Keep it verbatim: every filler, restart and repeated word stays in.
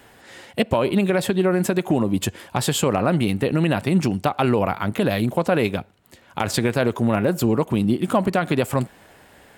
E poi l'ingresso di Lorenza De Cunovic, assessora all'ambiente nominata in giunta, allora anche lei in quota Lega. Al segretario comunale azzurro quindi il compito anche di affrontare